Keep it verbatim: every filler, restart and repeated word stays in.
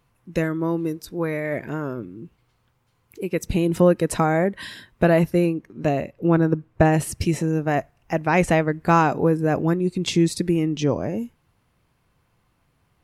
there are moments where um, it gets painful, it gets hard. But I think that one of the best pieces of a- advice I ever got was that, one, you can choose to be in joy.